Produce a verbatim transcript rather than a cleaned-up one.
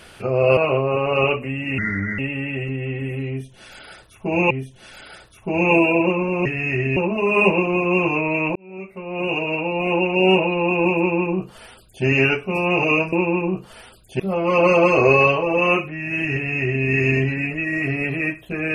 Abis, squis, squis, circum, circum,